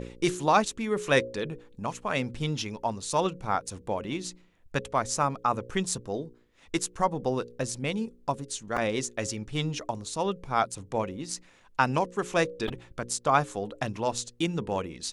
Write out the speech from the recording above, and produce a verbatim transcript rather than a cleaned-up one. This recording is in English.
If light be reflected not by impinging on the solid parts of bodies, but by some other principle, it's probable that as many of its rays as impinge on the solid parts of bodies are not reflected but stifled and lost in the bodies,